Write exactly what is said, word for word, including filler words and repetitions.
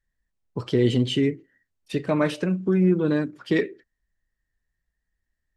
Porque a gente fica mais tranquilo, né? Porque